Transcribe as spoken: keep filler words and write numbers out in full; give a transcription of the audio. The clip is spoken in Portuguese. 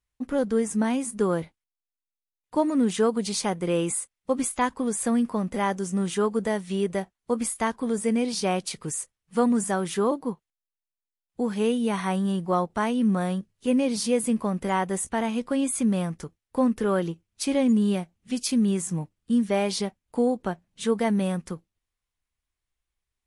produz mais dor. Como no jogo de xadrez, obstáculos são encontrados no jogo da vida, obstáculos energéticos. Vamos ao jogo? O rei e a rainha igual pai e mãe, energias encontradas para reconhecimento, controle, tirania, vitimismo, inveja, culpa, julgamento.